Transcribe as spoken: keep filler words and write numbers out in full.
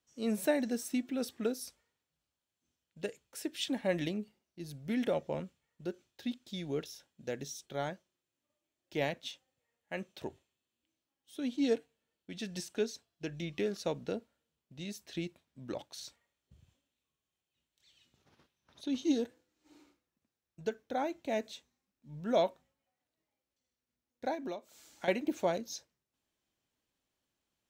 Inside the C plus plus, the exception handling is built upon the three keywords, that is try, catch and throw. So here we just discuss the details of the these three blocks. So here the try catch block, try block identifies